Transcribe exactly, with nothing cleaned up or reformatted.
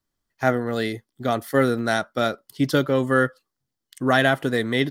haven't really gone further than that. But he took over right after they made